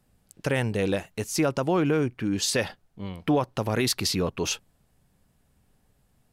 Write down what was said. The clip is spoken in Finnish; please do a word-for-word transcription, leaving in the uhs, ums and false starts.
trendeille, että sieltä voi löytyä se mm. tuottava riskisijoitus,